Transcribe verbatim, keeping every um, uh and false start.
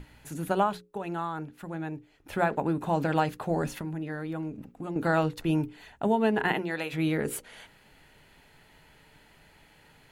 So there's a lot going on for women throughout what we would call their life course, from when you're a young young girl to being a woman and in your later years.